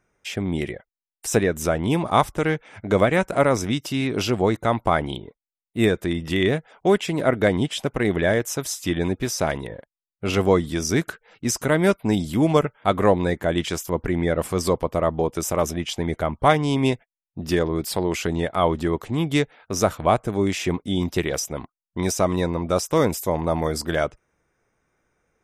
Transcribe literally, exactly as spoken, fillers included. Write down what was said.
мире. Вслед за ним авторы говорят о развитии живой компании. И эта идея очень органично проявляется в стиле написания. Живой язык, искрометный юмор, огромное количество примеров из опыта работы с различными компаниями делают слушание аудиокниги захватывающим и интересным. Несомненным достоинством, на мой взгляд,